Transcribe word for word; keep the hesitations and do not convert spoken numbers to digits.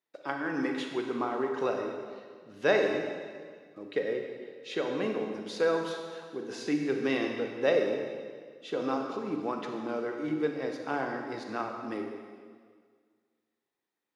iron mixed with the miry clay, they, okay, shall mingle themselves with the seed of men, but they shall not cleave one to another, even as iron is not made